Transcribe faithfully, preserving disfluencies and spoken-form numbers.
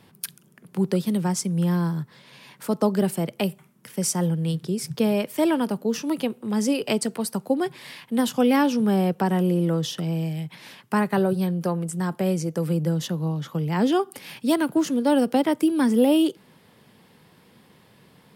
που το είχε ανεβάσει μια photographer εκ Θεσσαλονίκης και θέλω να το ακούσουμε και μαζί, έτσι όπως το ακούμε, να σχολιάζουμε παραλλήλως. Ε, παρακαλώ Γιάννη Τόμιτς να παίζει το βίντεο όσο εγώ σχολιάζω, για να ακούσουμε τώρα εδώ πέρα τι μας λέει.